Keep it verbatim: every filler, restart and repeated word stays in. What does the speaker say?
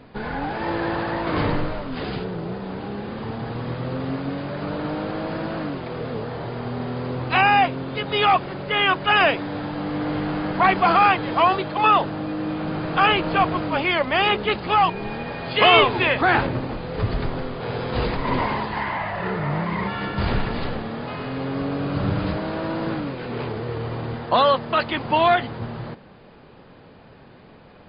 Hey, get me off this damn thing! Right behind you, homie, come on! I ain't jumping for here, man, get close! Jesus! Oh, crap! All fucking board?